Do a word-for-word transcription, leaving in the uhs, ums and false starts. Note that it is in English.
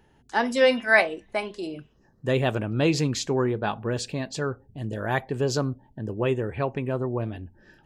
I'm doing great. Thank you. They have an amazing story about breast cancer and their activism and the way they're helping other women.